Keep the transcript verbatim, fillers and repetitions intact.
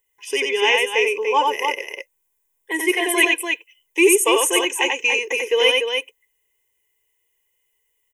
actually realize I love it. And it's because, like, it's like these books, like, I feel, I feel like, like,